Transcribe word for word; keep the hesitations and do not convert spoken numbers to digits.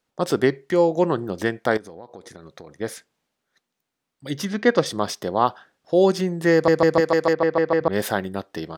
まず別表 ごのに の全体像はこちらの通りです。位置づけとしましては、法人税明細になっています。